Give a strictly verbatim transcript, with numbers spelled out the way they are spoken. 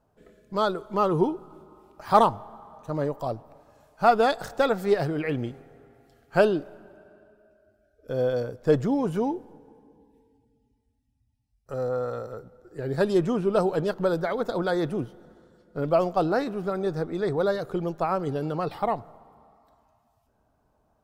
مال ماله حرام كما يقال. هذا اختلف فيه أهل العلم، هل تجوز يعني هل يجوز له أن يقبل دعوته أو لا يجوز؟ يعني بعضهم قال لا يجوز له أن يذهب إليه ولا يأكل من طعامه لأن مال حرام.